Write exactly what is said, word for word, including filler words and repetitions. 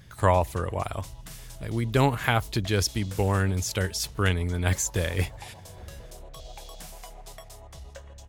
crawl for a while. Like, we don't have to just be born and start sprinting the next day.